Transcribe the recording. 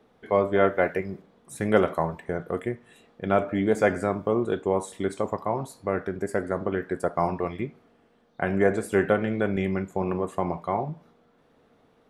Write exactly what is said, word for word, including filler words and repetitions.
because we are getting single account here. Okay, in our previous examples it was list of accounts, but in this example it is account only, and we are just returning the name and phone number from account.